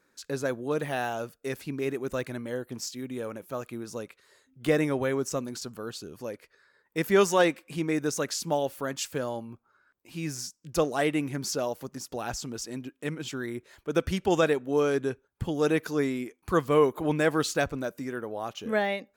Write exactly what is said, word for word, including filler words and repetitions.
as I would have if he made it with like an American studio and it felt like he was like getting away with something subversive. Like it feels like he made this like small French film. He's delighting himself with this blasphemous in- imagery, but the people that it would politically provoke will never step in that theater to watch it. Right.